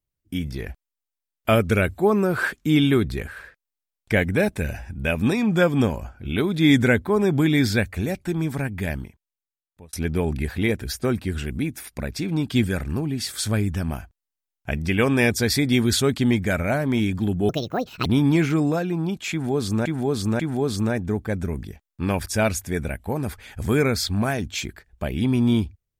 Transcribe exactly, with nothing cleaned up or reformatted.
Иде. О драконах и людях. Когда-то, давным-давно, люди и драконы были заклятыми врагами. После долгих лет и стольких же битв противники вернулись в свои дома. Отделенные от соседей высокими горами и глубокой рекой, они не желали ничего знать, ничего знать, ничего знать друг о друге. Но в царстве драконов вырос мальчик по имени